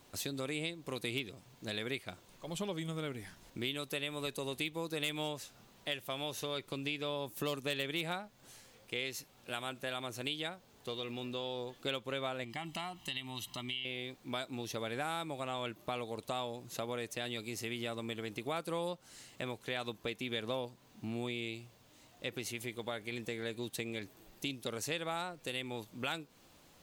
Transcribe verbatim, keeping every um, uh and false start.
Nación de origen protegido, de Lebrija. ¿Cómo son los vinos de Lebrija? Vinos tenemos de todo tipo, tenemos el famoso escondido Flor de Lebrija, que es la amante de la manzanilla, todo el mundo que lo prueba le encanta. Tenemos también mucha variedad, hemos ganado el palo cortado sabor este año aquí en Sevilla dos mil veinticuatro, hemos creado un Petit Verdot muy específico para el cliente que le guste en el tinto reserva, tenemos blanco,